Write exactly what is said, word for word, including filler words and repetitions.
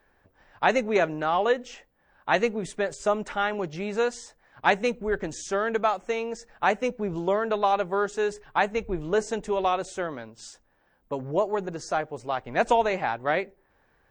I think we have knowledge. I think we've spent some time with Jesus. I think we're concerned about things. I think we've learned a lot of verses. I think we've listened to a lot of sermons. But what were the disciples lacking? That's all they had, right?